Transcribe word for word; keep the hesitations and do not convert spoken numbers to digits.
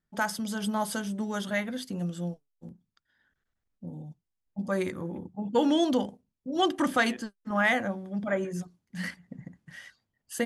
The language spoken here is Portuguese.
juntássemos as nossas duas regras, tínhamos um, um, um, pai- um, um mundo, um mundo perfeito, não era? Um paraíso.